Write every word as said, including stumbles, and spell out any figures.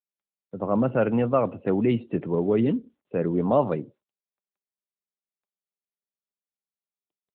dɣa ma terniḍ-aɣ-d tawlayt d wawayen, terwi maḍi.